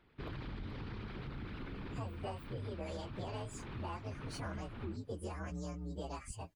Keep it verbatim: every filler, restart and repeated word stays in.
پریوقت به هدایت درش برق خوش آمدگویی به جهانیان می‌درخشد.